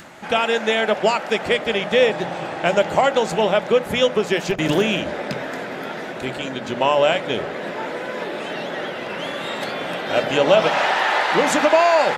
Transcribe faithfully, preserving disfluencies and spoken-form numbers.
Got in there to block the kick, and he did. And the Cardinals will have good field position. Lee kicking to Jamal Agnew. At the eleven. Losing the ball.